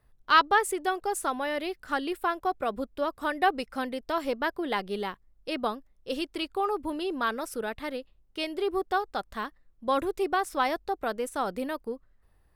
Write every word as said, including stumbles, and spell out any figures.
ଆବ୍ବାସିଦଙ୍କ ସମୟରେ ଖଲିଫାଙ୍କ ପ୍ରଭୁତ୍ୱ ଖଣ୍ଡବିଖଣ୍ଡିତ ହେବାକୁ ଲାଗିଲା ଏବଂ ଏହି ତ୍ରିକୋଣଭୂମି ମାନସୁରାଠାରେ କେନ୍ଦ୍ରୀଭୂତ ତଥା ବଢୁଥିବା ସ୍ୱାୟତ୍ତ ପ୍ରଦେଶ ଅଧୀନକୁ